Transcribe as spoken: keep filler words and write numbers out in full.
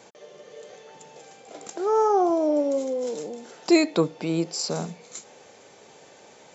ты тупица